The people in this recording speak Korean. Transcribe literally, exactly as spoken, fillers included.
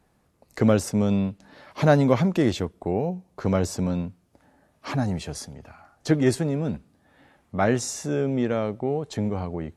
그 말씀은 하나님과 함께 계셨고 그 말씀은 하나님이셨습니다. 즉 예수님은 말씀이라고 증거하고 있고